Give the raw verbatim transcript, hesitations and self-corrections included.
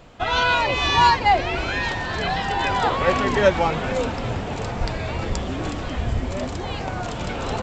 That's a good one.